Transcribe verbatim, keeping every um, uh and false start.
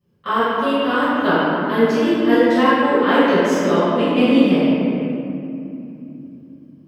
आपके कार्ट का अंजली हल चाकू आइटम स्टॉक में नहीं है।